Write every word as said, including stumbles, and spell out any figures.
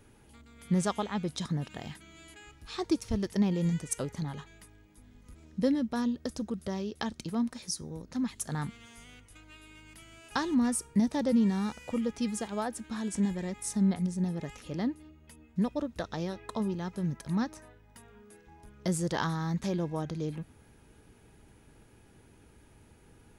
نزا قلعة بجخ نردايا حد يتفلتنا لين انت تسويتنا لا بمبال اتو قداي ارتيبام كحزو تمحت انام الماز نتا دنينا كل تيب زعوات بحال زنبرت سمع نزنبرت هيلن نقرب دقايق قويلة بمتقمات ازدقان تايلو بواد ليلو